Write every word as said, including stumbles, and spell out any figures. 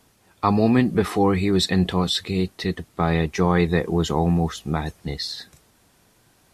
A moment before he was intoxicated by a joy that was almost madness.